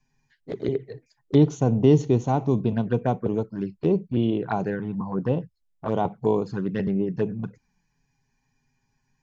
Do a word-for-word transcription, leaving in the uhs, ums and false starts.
ए, ए- एक संदेश के साथ वो विनम्रता पूर्वक लिखते कि आदरणीय महोदय, और आपको सविनय निवेदन,